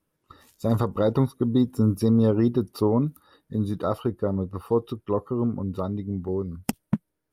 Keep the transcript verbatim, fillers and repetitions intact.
Sein Verbreitungsgebiet sind semiaride Zonen in Südafrika mit bevorzugt lockerem und sandigem Boden.